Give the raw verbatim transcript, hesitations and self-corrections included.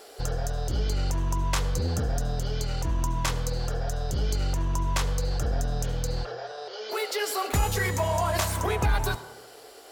We just some country boys. We bout to